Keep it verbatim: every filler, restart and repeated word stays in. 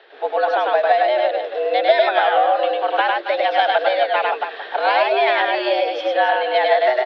População vai vai ne memang importante yang saya pada dalam raya hari Israel ini ada